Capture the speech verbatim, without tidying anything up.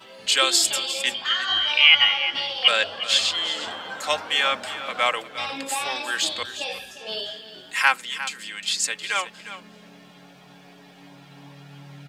just in but she called me up about a week before we were supposed to have the interview, and she said, you know,